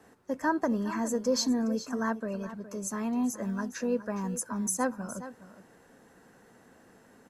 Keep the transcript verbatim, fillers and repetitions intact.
The company has additionally collaborated with designers and luxury brands on several occasions.